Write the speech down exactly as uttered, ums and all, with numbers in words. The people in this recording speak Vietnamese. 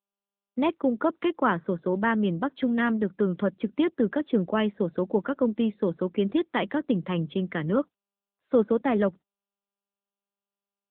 Net cung cấp kết quả xổ số ba miền Bắc Trung Nam được tường thuật trực tiếp từ các trường quay xổ số của các công ty xổ số kiến thiết tại các tỉnh thành trên cả nước. Xổ số tài lộc.